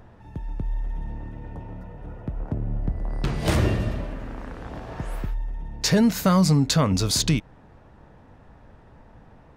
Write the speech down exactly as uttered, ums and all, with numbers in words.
ten thousand tons of steel.